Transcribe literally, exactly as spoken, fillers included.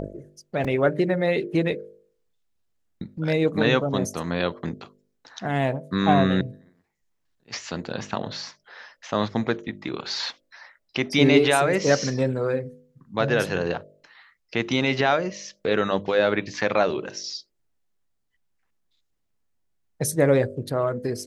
Bueno, igual tiene, me- tiene medio Medio punto en punto, esto. medio punto. A ver, Mm, dale. listo, entonces estamos, estamos competitivos. ¿Qué tiene Sí, sí, estoy llaves? aprendiendo, eh. Va a Vamos a tirársela ver. ya. ¿Qué tiene llaves, pero no puede abrir cerraduras? Eso ya lo había escuchado antes.